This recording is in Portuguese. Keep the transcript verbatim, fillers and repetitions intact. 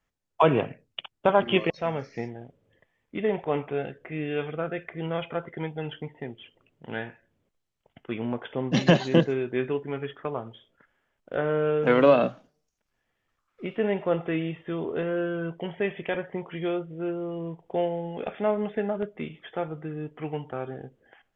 Olha, estava aqui a pensar uma cena e dei-me conta que a verdade é que nós praticamente não nos conhecemos, não é? Foi uma questão de dias desde, desde a última vez que falámos. É Ahm, verdade. e tendo em conta isso, ah, comecei a ficar assim curioso com. Afinal, não sei nada de ti. Gostava de perguntar.